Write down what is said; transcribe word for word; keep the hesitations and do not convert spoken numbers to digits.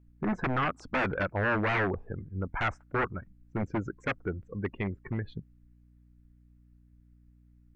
Things had not sped at all well with him in the past fortnight since his acceptance of the King's commission.